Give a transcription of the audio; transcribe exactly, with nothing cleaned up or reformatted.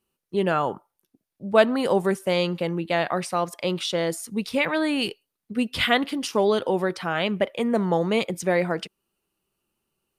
you know, when we overthink and we get ourselves anxious, we can't really we can control it over time, but in the moment, it's very hard to